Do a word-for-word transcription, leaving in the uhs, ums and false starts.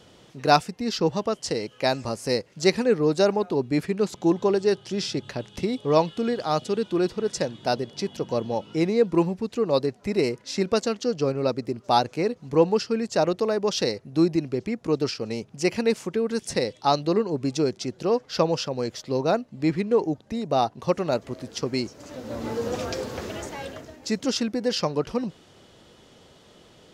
Graffiti শোভা পাচ্ছে ক্যানভাসে, যেখানে রোজার মতো বিভিন্ন স্কুল কলেজের ত্রিশ শিক্ষার্থী রংতুলির আঁচড়ে তুলে ধরেছেন তাদের চিত্রকর্ম। এ নিয়ে ব্রহ্মপুত্র নদের তীরে শিল্পাচার্য জয়নুল আবেদিন পার্কের ব্রহ্মশৈলী চারুতলায় বসে দুই দিনব্যাপী প্রদর্শনী, যেখানে ফুটে উঠেছে আন্দোলন ও বিজয়ের চিত্র, সমসাময়িক স্লোগান, বিভিন্ন উক্তি বা ঘটনার প্রতিচ্ছবি। চিত্রশিল্পীদের সংগঠন